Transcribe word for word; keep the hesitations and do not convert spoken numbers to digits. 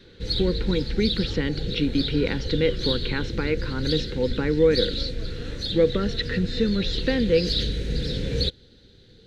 four point three percent G D P estimate forecast by economists polled by Reuters. Robust consumer spending